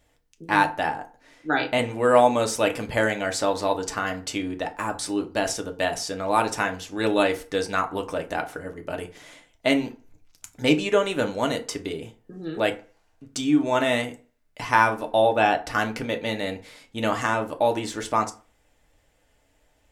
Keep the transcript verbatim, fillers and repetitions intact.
at that. Right. And we're almost like comparing ourselves all the time to the absolute best of the best. And a lot of times real life does not look like that for everybody. And maybe you don't even want it to be. Mm-hmm. Like, do you want to have all that time commitment and, you know, have all these respons-